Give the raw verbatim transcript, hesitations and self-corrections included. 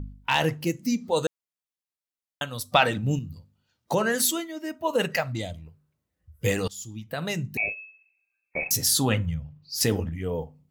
arquetipo de humanos para el mundo, con el sueño de poder cambiarlo. Pero súbitamente, ese sueño se volvió